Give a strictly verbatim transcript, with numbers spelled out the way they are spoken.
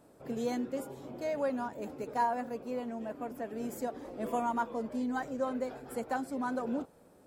Clientes que, bueno, este, cada vez requieren un mejor servicio en forma más continua y donde se están sumando muchos